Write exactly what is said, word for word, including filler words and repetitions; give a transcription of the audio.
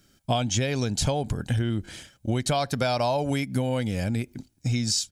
on Jalen Tolbert, who we talked about all week going in. He, he's